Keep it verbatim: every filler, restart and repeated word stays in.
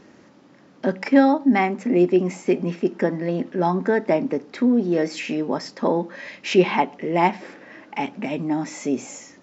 A cure meant living significantly longer than the two years she was told she had left at diagnosis.